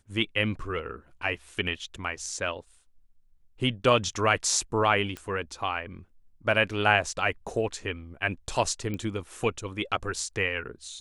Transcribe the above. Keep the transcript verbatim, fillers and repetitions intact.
The Emperor, I finished myself. He dodged right spryly for a time, but at last I caught him and tossed him to the foot of the upper stairs.